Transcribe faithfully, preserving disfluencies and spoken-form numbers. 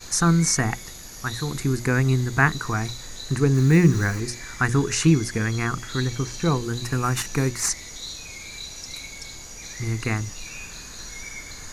sun set, I thought he was going in the back way, and when the moon rose, I thought she was going out for a little stroll until I should go to sleep. Me again.